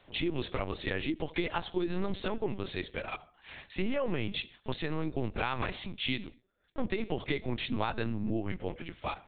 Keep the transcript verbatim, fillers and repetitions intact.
motivos para você agir, porque as coisas não são como você esperava. Se realmente você não encontrar mais sentido, não tem por que continuar dando murro em ponto de faca.